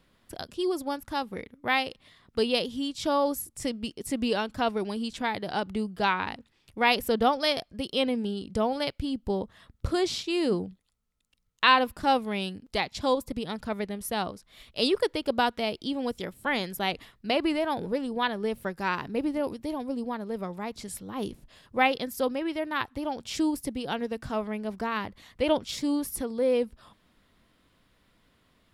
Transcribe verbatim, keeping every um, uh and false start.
he was once covered, right? But yet he chose to be to be uncovered when he tried to updo God, right? So don't let the enemy, don't let people push you out of covering that chose to be uncovered themselves. And you could think about that even with your friends. Like, maybe they don't really want to live for God. Maybe they don't, they don't really want to live a righteous life, right? And so maybe they're not, they don't choose to be under the covering of God. They don't choose to live